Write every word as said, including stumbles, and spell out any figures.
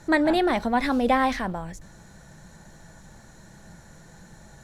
มันไม่ได้หมายความว่าทำไม่ได้ค่ะบอส